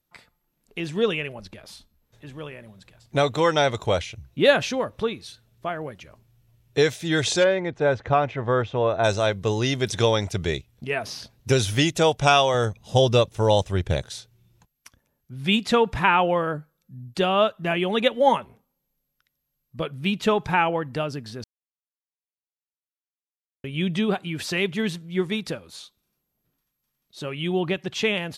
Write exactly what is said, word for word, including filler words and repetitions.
is really anyone's guess. Is really anyone's guess. Now, Gordon, I have a question. Yeah, sure. Please. Fire away, Joe. If you're saying it's as controversial as I believe it's going to be. Yes. Does veto power hold up for all three picks? Veto power does. Now, you only get one. But veto power does exist. You do. You've saved your, your vetoes. So you will get the chance